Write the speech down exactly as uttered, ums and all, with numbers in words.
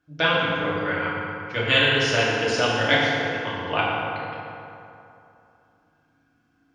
bounty program, Johanna decided to sell her excrement on the black market.